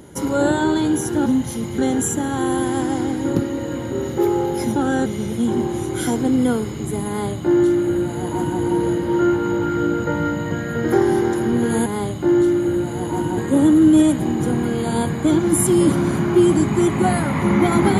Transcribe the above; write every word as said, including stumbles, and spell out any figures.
Swirling storm keep inside. Calling, heaven knows I tried. I tried. The men don't let them see. Be the good girl.